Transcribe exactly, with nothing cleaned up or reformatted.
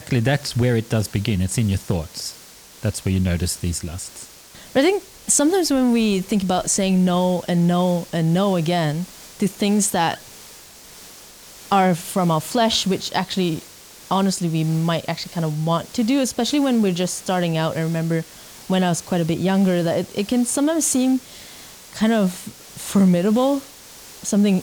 That's where it does begin. It's in your thoughts. That's where you notice these lusts. But I think sometimes when we think about saying no and no and no again to things that are from our flesh, which actually, honestly, we might actually kind of want to do, especially when we're just starting out. I remember when I was quite a bit younger that it, it can sometimes seem kind of formidable, something